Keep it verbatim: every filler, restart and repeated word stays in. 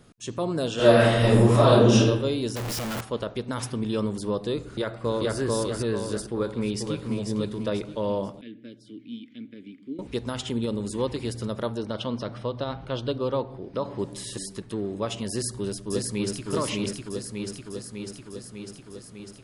Przypomnę, że w uchwale budżetowej jest zapisana kwota piętnaście milionów złotych jako, jako zysk ze spółek miejskich. Mówimy tutaj o L P C u i M P WiK-u. piętnaście milionów złotych jest to naprawdę znacząca kwota. Każdego roku dochód z tytułu właśnie zysku ze spółek miejskich rośnie.